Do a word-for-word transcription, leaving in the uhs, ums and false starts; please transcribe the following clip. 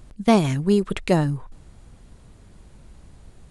There we would go.